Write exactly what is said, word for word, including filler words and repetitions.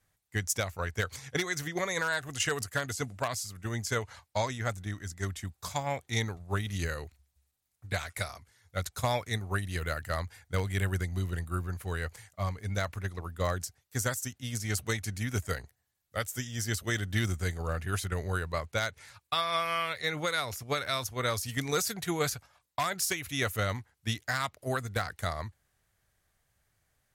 Good stuff right there. Anyways, if you want to interact with the show, it's a kind of simple process of doing so. All you have to do is go to call in radio dot com. That's call in radio dot com. That will get everything moving and grooving for you um, in that particular regards, because that's the easiest way to do the thing. That's the easiest way to do the thing around here, so don't worry about that. Uh, and what else? What else? What else? You can listen to us on Safety F M, the app, or the .com.